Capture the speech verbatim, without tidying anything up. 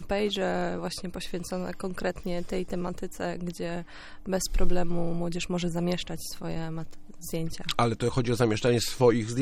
page właśnie poświęcone konkretnie tej tematyce, gdzie bez problemu młodzież może zamieszczać swoje mat- zdjęcia. Ale to chodzi o zamieszczanie swoich zdjęć.